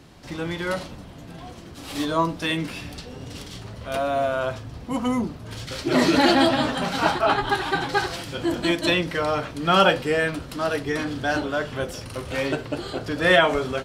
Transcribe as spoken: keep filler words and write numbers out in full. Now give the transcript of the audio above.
Kilometer. You don't think, uh, woohoo! You think, uh, not again, not again, bad luck, but okay. Today I was lucky.